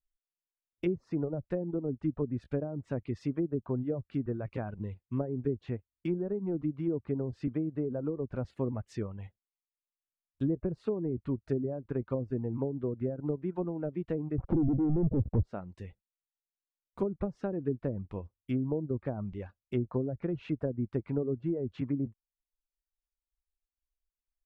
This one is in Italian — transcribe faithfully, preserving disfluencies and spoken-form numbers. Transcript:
Essi non attendono il tipo di speranza che si vede con gli occhi della carne, ma invece il regno di Dio che non si vede e la loro trasformazione. Le persone e tutte le altre cose nel mondo odierno vivono una vita indescrivibilmente scossante. Col passare del tempo, il mondo cambia, e con la crescita di tecnologia e civilizzazione